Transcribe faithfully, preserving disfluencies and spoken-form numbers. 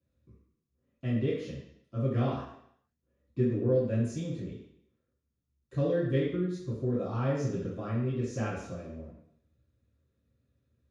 and diction of a god did the world then seem to me, colored vapors before the eyes of a divinely dissatisfied one.